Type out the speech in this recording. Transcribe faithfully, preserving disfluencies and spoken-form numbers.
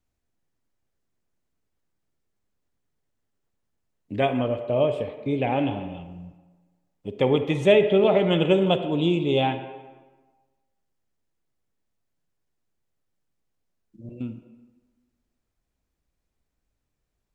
لا ما رحتهاش، احكي لي عنها يعني. انت وانت ازاي تروحي من غير ما تقولي لي يعني؟ مم.